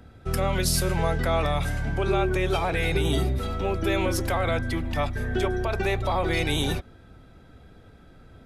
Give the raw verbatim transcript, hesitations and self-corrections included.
कां सुरमा काला बुल्लां ते लारे नी मूंह ते मस्कारा झूठा जो पर्दे पावे नी।